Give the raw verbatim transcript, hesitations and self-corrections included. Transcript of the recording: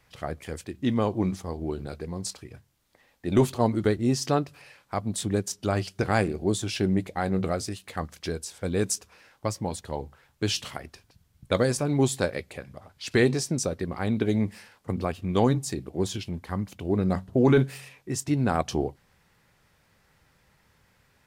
Streitkräfte immer unverhohlener demonstrieren. Den Luftraum über Estland haben zuletzt gleich drei russische MiG einunddreißig Kampfjets verletzt, was Moskau bestreitet. Dabei ist ein Muster erkennbar. Spätestens seit dem Eindringen von gleich neunzehn russischen Kampfdrohnen nach Polen ist die NATO